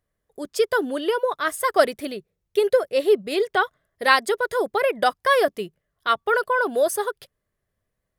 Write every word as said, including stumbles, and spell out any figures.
ଉଚିତ ମୂଲ୍ୟ ମୁଁ ଆଶା କରିଥିଲି, କିନ୍ତୁ ଏହି ବିଲ୍ ତ ରାଜପଥ ଉପରେ ଡକାୟତି! ଆପଣ କ'ଣ ମୋ ସହ ଖେ